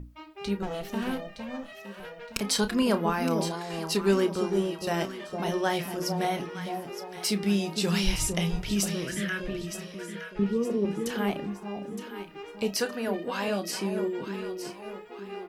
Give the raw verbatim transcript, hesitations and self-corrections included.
Do you believe that? It took me a while to really believe that my life was meant to be joyous and peaceful and happy. Time. It took me a while to